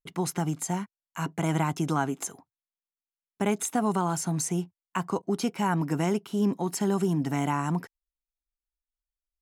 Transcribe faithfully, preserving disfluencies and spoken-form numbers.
postaviť sa a prevrátiť lavicu. Predstavovala som si, ako utekám k veľkým oceľovým dverám,